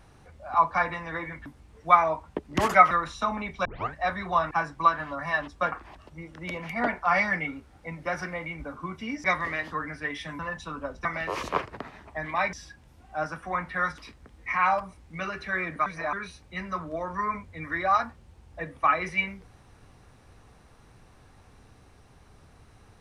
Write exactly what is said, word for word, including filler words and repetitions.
Al-Qaeda in the Arabian Peninsula, while your government, there are so many places where everyone has blood in their hands. But the, the inherent irony in designating the Houthis government organization, the peninsula does, government and Mike's as a foreign terrorist have military advisors in the war room in Riyadh advising